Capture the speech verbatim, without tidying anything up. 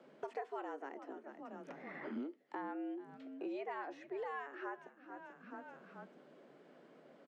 Auf der Vorderseite. Mhm. Ähm, jeder Spieler hat, hat, hat, hat